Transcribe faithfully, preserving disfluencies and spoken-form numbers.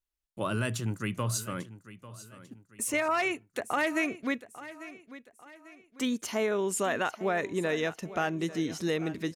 What a legendary boss fight! See, I I think with I think with I think details like that, where you know you have to bandage each limb individually.